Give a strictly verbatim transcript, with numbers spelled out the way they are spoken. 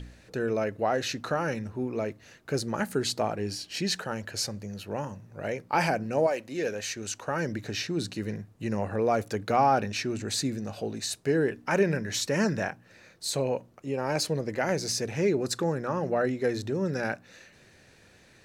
They're like, why is she crying? Who, like, because my first thought is she's crying because something's wrong, right? I had no idea that she was crying because she was giving, you know, her life to God and she was receiving the Holy Spirit. I didn't understand that. So, you know, I asked one of the guys, I said, hey, what's going on? Why are you guys doing that?